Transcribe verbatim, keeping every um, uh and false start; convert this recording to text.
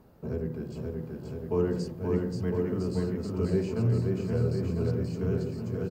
heritage, heritage, for its, for its meticulous installation,